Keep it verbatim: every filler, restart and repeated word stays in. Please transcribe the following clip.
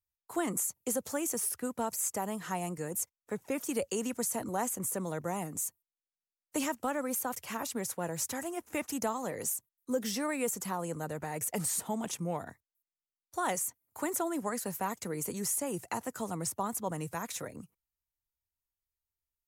Quince is a place to scoop up stunning high-end goods for fifty to eighty percent less than similar brands. They have buttery soft cashmere sweaters starting at fifty dollars, luxurious Italian leather bags, and so much more. Plus, Quince only works with factories that use safe, ethical, and responsible manufacturing.